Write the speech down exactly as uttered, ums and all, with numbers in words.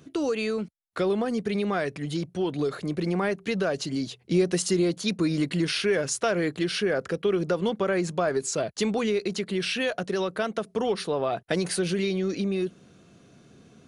территорию. Колыма не принимает людей подлых, не принимает предателей. И это стереотипы или клише, старые клише, от которых давно пора избавиться. Тем более эти клише от релокантов прошлого. Они, к сожалению, имеют